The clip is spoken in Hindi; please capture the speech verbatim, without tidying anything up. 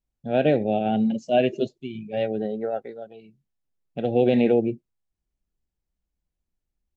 अरे वाह, न- सारी सुस्ती गायब हो जाएगी, वाकई वाकई। रहोगे निरोगी।